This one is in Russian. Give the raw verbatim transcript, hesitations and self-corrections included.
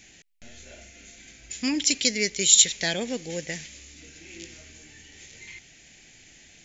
мультики две тысячи второго года